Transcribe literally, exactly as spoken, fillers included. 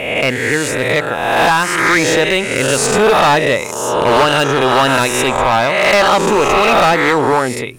And here's the kicker. Fast free shipping in just two to five days. A one hundred one night sleep trial. And up to a twenty-five year warranty.